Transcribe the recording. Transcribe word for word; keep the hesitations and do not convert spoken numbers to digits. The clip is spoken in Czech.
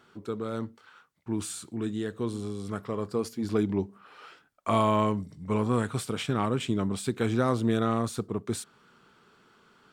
u tebe plus u lidí jako z, z nakladatelství, z labelu. A bylo to jako strašně náročné. Tam prostě každá změna se propis